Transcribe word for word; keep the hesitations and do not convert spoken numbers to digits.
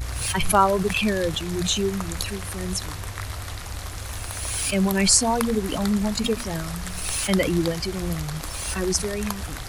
I followed the carriage in which you and your three friends were. And when I saw you were the only one to get down, and that you went it alone, I was very happy.